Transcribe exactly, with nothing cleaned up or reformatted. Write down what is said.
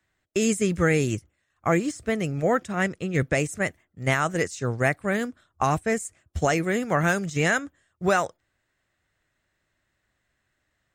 Easy Breathe. Are you spending more time in your basement now that it's your rec room, office, playroom, or home gym? Well,